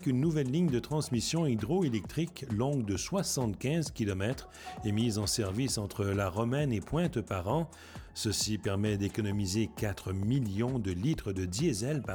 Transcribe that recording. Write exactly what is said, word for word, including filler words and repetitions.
Une nouvelle ligne de transmission hydroélectrique longue de soixante-quinze kilomètres est mise en service entre La Romaine et Pointe-Parent. Ceci permet d'économiser quatre millions de litres de diesel par